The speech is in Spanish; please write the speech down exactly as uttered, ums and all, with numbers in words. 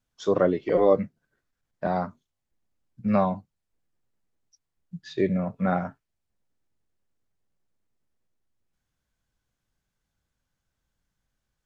su religión, ya, no, sí, no, nada.